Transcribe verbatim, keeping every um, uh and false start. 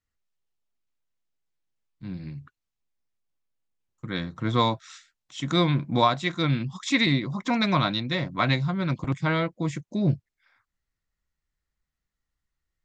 음. 그래. 그래서 지금 뭐 아직은 확실히 확정된 건 아닌데 만약에 하면은 그렇게 하고 싶고